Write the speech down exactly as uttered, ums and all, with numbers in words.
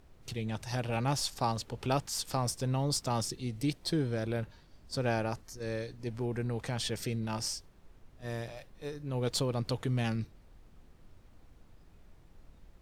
kring att herrarnas fanns på plats. Fanns det någonstans i ditt huvud eller sådär att eh, det borde nog kanske finnas eh, något sådant dokument